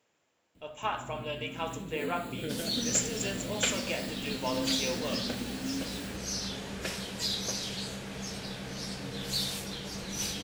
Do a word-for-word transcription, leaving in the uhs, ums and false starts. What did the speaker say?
Apart from learning how to play rugby, the students also get to do volunteer work.